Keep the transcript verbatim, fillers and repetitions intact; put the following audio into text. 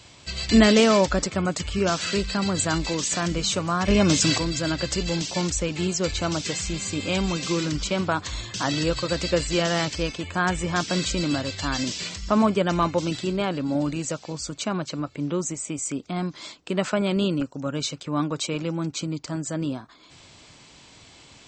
Na leo katika matukio ya Afrika, mwenzangu Sande Shomari amezungumza na katibu mkuu msaidizi wa chama cha C C M Mwigulu Nchemba aliyeko katika ziara yake ya kikazi hapa nchini Marekani. Pamoja na mambo mengine, alimuuliza kuhusu chama cha Mapinduzi C C M kinafanya nini kuboresha kiwango cha elimu nchini Tanzania.